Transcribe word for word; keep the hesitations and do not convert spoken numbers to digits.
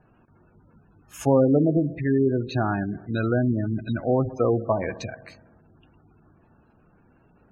For a limited period of time, Millennium and Ortho Biotech.